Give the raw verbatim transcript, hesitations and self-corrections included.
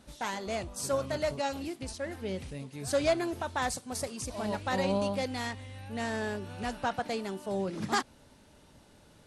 talent. So talagang you deserve it. Thank you. So yan ang papasok mo sa isip mo oh, na para oh. hindi ka na, na nagpapatay ng phone.